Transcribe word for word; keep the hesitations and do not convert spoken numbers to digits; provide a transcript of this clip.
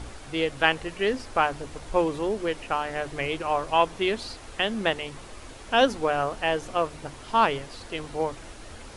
The advantages by the proposal which I have made are obvious and many, as well as of the highest importance.